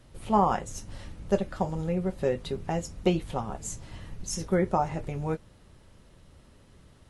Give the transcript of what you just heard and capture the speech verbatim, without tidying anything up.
flies that are commonly referred to as bee flies. This is a group I have been working